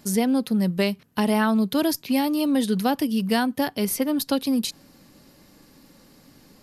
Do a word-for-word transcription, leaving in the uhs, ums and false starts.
земното небе, а реалното разстояние между двата гиганта е седемстотин и четиридесет